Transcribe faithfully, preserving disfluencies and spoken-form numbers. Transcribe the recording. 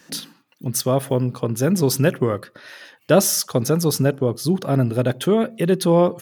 Und zwar von Consensus Network. Das Consensus Network sucht einen Redakteur, Editor